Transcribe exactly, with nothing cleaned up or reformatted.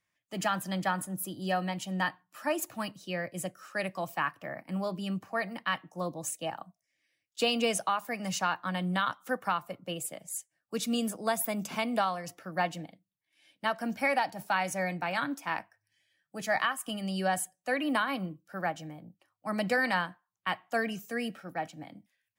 The Johnson and Johnson C E O mentioned that price point here is a critical factor and will be important at global scale. J and J is offering the shot on a not-for-profit basis, which means less than ten dollars per regimen. Now compare that to Pfizer and BioNTech, which are asking in the U S thirty-nine dollars per regimen, or Moderna at thirty-three dollars per regimen.